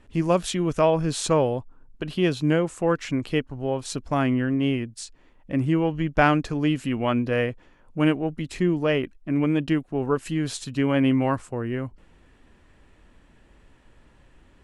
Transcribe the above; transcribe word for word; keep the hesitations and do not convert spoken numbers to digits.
He loves you with all his soul, but he has no fortune capable of supplying your needs, and he will be bound to leave you one day, when it will be too late, and when the Duke will refuse to do any more for you.